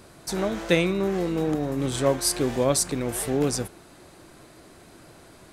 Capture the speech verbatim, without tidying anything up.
Isso não tem no, no, nos jogos que eu gosto, que nem o Forza.